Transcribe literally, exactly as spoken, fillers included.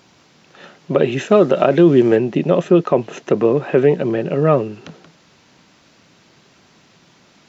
but he felt the other women did not feel comfortable having A man around